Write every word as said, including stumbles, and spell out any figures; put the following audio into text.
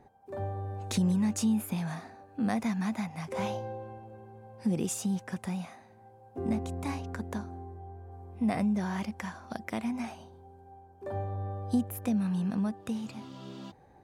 君の人生はまだまだ長い。嬉しいことや泣きたいこと何度あるかわからない。いつでも見守っている。